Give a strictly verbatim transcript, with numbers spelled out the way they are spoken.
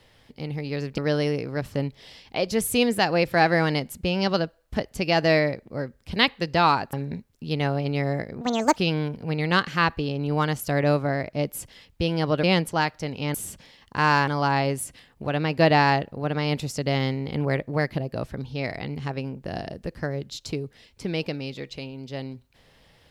in her years of really rough. And it just seems that way for everyone. It's being able to put together or connect the dots, um, you know, and you're, when you're looking, when you're not happy and you want to start over, it's being able to select and ans- uh, analyze, what am I good at? What am I interested in? And where, where could I go from here? And having the, the courage to, to make a major change. And